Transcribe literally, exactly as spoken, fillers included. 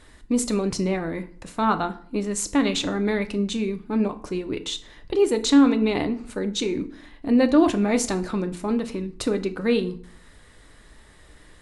Mister Montenero, the father, is a Spanish or American Jew, I'm not clear which, but he's a charming man for a Jew, and the daughter most uncommon fond of him, to a degree.